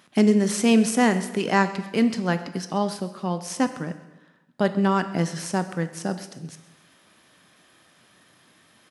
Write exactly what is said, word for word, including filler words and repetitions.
And in the same sense, the active intellect is also called separate, but not as a separate substance.